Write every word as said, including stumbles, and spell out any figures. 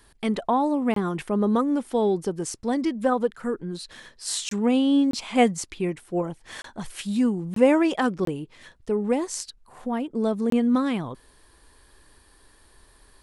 and all around, from among the folds of the splendid velvet curtains, strange heads peered forth, a few very ugly, the rest quite lovely and mild.